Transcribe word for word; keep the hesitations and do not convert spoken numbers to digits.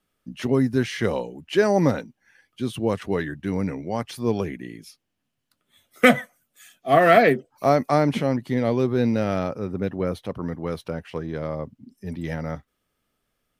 Enjoy the show. Gentlemen, just watch what you're doing and watch the ladies. All right. I'm I'm Sean McKeon. I live in uh, the Midwest, upper Midwest, actually, uh, Indiana.